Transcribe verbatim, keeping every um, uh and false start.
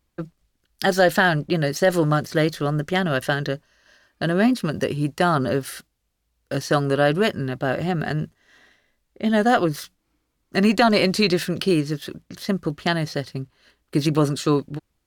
as I found, you know, several months later on the piano, I found a, an arrangement that he'd done of a song that I'd written about him. And, you know, that was... And he'd done it in two different keys, a simple piano setting, because he wasn't sure